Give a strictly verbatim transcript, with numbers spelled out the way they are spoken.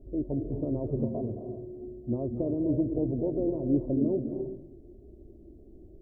Tem como funcionar o que eu estou falando. Nós seremos um povo governalista, não